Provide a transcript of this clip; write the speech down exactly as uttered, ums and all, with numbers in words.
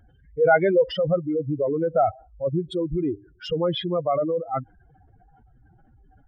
এর আগে লোকসভার বিরোধী দলনেতা অধীর চৌধুরী সময়সীমা বাড়ানোর